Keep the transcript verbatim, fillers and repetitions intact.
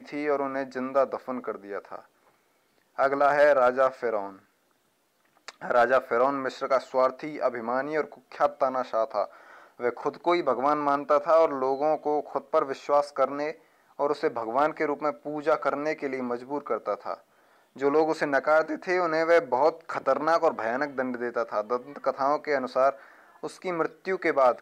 थी और उन्हें जिंदा दफन कर दिया था। अगला है राजा फिरौन। राजा फिरौन मिस्र का स्वार्थी, अभिमानी और कुख्यात तानाशाह था। वह खुद को ही भगवान मानता था और लोगों को खुद पर विश्वास करने और उसे भगवान के रूप में पूजा करने के लिए मजबूर करता था। जो लोग उसे नकारते थे उन्हें वह बहुत खतरनाक और भयानक दंड देता था। दंत कथाओं के अनुसार उसकी मृत्यु के बाद